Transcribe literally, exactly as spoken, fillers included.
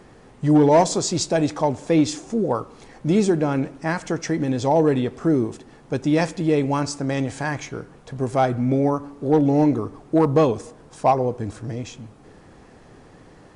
You will also see studies called phase four. These are done after treatment is already approved, but the F D A wants the manufacturer to provide more or longer, or both, follow-up information.